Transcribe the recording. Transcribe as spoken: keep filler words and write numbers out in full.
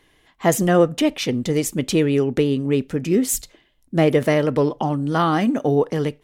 has no objection to this material being reproduced, made available online or electronically,